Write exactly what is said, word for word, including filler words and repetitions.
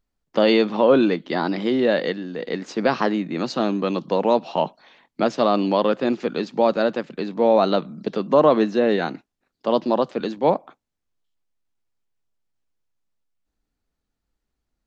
طيب هقولك، يعني هي ال- السباحة دي دي مثلا بنتدربها مثلا مرتين في الأسبوع، ثلاثة في الأسبوع، ولا بتتدرب ازاي يعني؟ ثلاث مرات في الأسبوع؟